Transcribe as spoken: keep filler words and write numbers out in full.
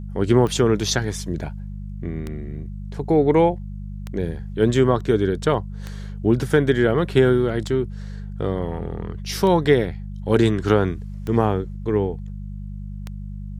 어김없이 오늘도 시작했습니다. 음, 첫 곡으로 네, 연주음악 띄워드렸죠. 올드 팬들이라면 아주 어, 추억의 어린 그런 음악으로